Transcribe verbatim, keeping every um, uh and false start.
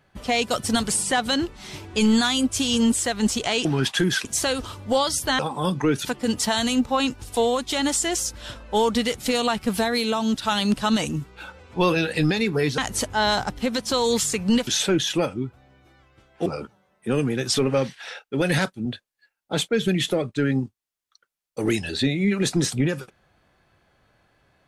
Okay, got to number seven in nineteen seventy-eight. Almost two. So was that our growth a significant turning point for Genesis, or did it feel like a very long time coming? Well, in, in many ways, that's uh, a pivotal, significant. So slow. You know what I mean? It's sort of a. When it happened, I suppose when you start doing arenas, you, you listen, listen, you never.